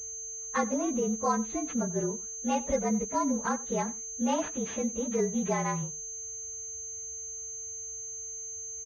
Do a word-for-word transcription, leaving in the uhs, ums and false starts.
ਅਗਲੇ ਦਿਨ ਕਾਨਫਰੰਸ ਮਗਰੋਂ ਮੈਂ ਪ੍ਰਬੰਧਕਾਂ ਨੂੰ ਆਖਿਆ, ਮੈਂ ਸਟੇਸ਼ਨ ਤੇ ਜਲਦੀ ਜਾਣਾ ਹੈ।